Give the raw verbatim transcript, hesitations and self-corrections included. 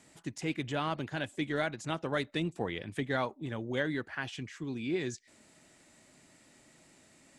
to take a job and kind of figure out it's not the right thing for you and figure out, you know, where your passion truly is.